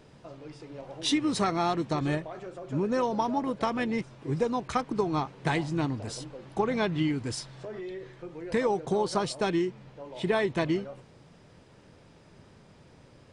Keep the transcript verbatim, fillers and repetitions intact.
渋さがあるため、胸を守るために腕の角度が大事なのです。これが理由です。手を交差したり開いたり